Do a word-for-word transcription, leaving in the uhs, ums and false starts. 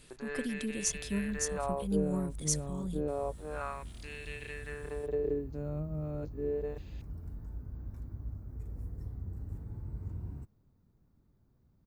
What could he do to secure himself from any more of this folly?